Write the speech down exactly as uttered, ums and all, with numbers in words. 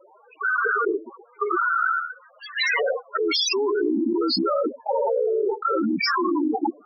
Her story was not all untrue.